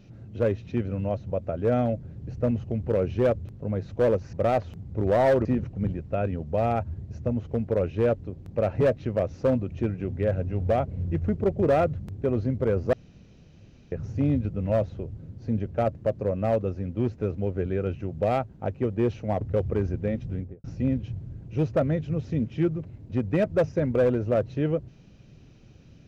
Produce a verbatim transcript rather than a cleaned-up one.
Já estive no nosso batalhão, estamos com um projeto para uma escola braço para o Áureo Cívico-Militar em Ubá, estamos com um projeto para a reativação do tiro de guerra de Ubá e fui procurado pelos empresários do nosso Sindicato Patronal das Indústrias Moveleiras de Ubá. Aqui eu deixo um apoio ao presidente do Intercind, justamente no sentido de, dentro da Assembleia Legislativa,